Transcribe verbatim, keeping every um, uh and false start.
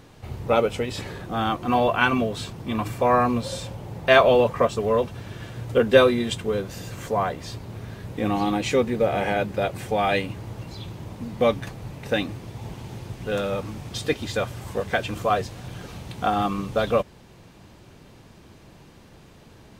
rabbitries uh, and all animals, you know, farms all across the world, they're deluged with flies, you know, and I showed you that I had that fly bug thing, the sticky stuff for catching flies um, that I got